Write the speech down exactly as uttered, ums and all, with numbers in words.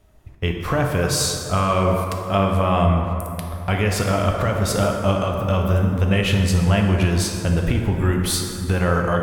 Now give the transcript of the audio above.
a preface of of um, I guess a, a preface of, of, of the, the nations and languages and the people groups that are, are